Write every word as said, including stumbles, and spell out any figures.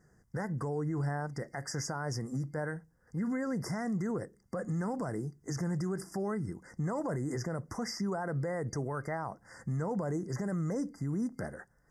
That goal you have to exercise and eat better, you really can do it, but nobody is going to do it for you. Nobody is going to push you out of bed to work out. Nobody is going to make you eat better.